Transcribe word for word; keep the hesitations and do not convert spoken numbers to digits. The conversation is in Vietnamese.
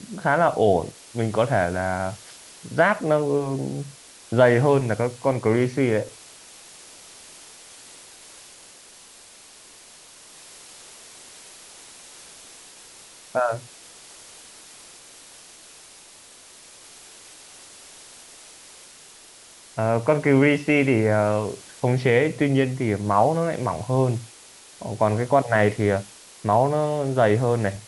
khá là ổn. Mình có thể là giáp nó dày hơn là các con Greasy đấy. À, ờ, con Greasy thì ờ, khống chế, tuy nhiên thì máu nó lại mỏng hơn. Ờ, còn cái con này thì ờ, máu nó dày hơn này,